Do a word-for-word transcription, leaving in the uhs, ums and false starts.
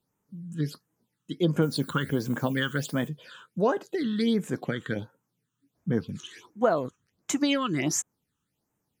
this, the influence of Quakerism can't be overestimated. Why did they leave the Quaker movement? Well, to be honest,